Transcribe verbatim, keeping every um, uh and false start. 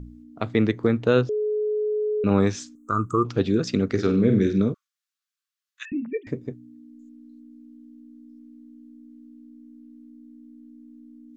A fin de cuentas, no es tanto autoayuda, sino que son memes, ¿no?